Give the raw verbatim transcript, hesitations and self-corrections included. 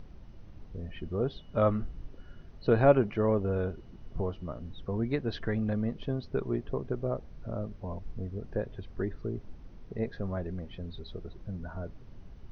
There she was. Um, so how to draw the force buttons? Well, we get the screen dimensions that we talked about. Uh, well, we looked at just briefly. The X and Y dimensions are sort of in the H U D